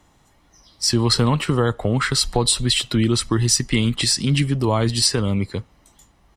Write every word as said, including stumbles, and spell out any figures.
Se você não tiver conchas, pode substituí-las por recipientes individuais de cerâmica.